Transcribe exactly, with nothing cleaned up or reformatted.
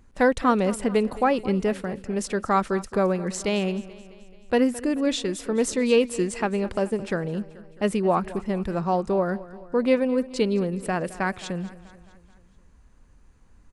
Sir Thomas had been quite indifferent to Mister Crawford's going or staying, but his good wishes for Mister Yates's having a pleasant journey, as he walked with him to the hall door, were given with genuine satisfaction.